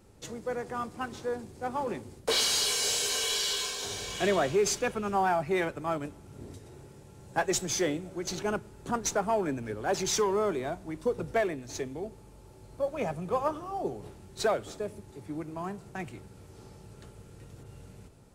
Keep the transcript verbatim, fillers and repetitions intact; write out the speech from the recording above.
We better go and punch the, the hole in. Anyway, here's Stefan and I are here at the moment at this machine, which is going to punch the hole in the middle. As you saw earlier, we put the bell in the cymbal, but we haven't got a hole. So, Stefan, if you wouldn't mind, thank you.